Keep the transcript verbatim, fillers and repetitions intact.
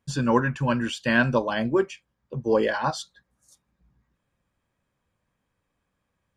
in order to understand the language?" the boy asked.